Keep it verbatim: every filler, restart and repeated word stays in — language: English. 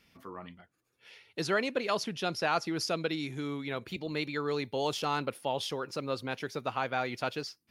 for running back. Is there anybody else who jumps out to you as somebody who, you know, people maybe are really bullish on, but falls short in some of those metrics of the high value touches?